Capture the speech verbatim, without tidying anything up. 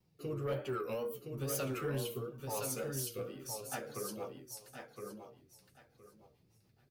Co-director of Co-director the Centers for Process Studies at Claremont.